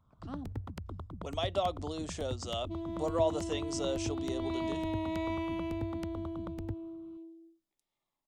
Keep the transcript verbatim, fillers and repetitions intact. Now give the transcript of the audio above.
Oh. When my dog Blue shows up, what are all the things uh, she'll be able to do?